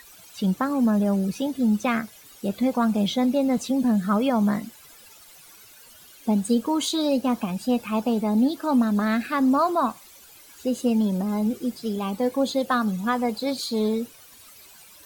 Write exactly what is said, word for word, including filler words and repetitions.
请帮我们留五星评价，也推广给身边的亲朋好友们。本集故事要感谢台北的 Nico 妈妈和 Momo， 谢谢你们一直以来对故事爆米花的支持。